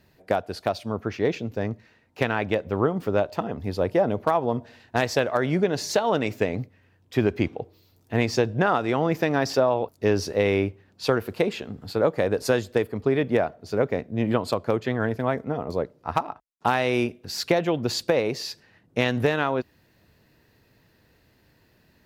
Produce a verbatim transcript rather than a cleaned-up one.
got this customer appreciation thing. Can I get the room for that time? He's like, yeah, no problem. And I said, are you going to sell anything to the people? And he said, no, the only thing I sell is a certification. I said, okay, that says they've completed? Yeah. I said, okay, you don't sell coaching or anything like that? No. I was like, aha. I scheduled the space, and then I was